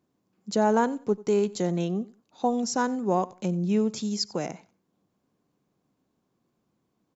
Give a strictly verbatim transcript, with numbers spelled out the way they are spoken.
Jalan Puteh Jerneh, Hong San Walk and Yew Tee Square